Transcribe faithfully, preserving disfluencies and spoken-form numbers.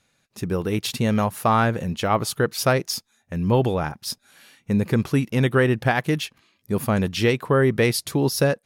to build H T M L five and JavaScript sites and mobile apps. In the complete integrated package, you'll find a jQuery-based toolset